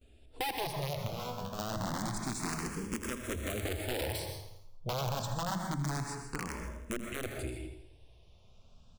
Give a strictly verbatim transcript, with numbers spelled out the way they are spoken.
What is that? It's designed to pick up the vital force, while his wife remains dull and empty.